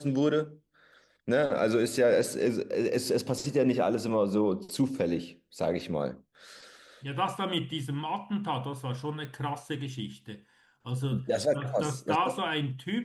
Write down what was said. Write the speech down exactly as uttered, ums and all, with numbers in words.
wurde. Ne? Also ist ja, es, es, es, es passiert ja nicht alles immer so zufällig, sage ich mal. Ja, das da mit diesem Attentat, das war schon eine krasse Geschichte. Also, Das war dass, krass. dass Das da war, so ein Typ